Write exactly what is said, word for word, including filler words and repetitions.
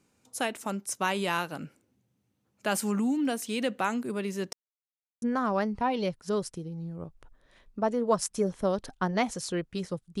Zeit von zwei Jahren. Das Volumen, das jede Bank über diese now entirely exhausted in Europe, but it was still thought a necessary piece of